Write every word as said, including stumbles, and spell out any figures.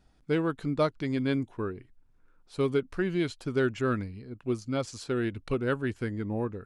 They were conducting an inquiry, so that previous to their journey it was necessary to put everything in order.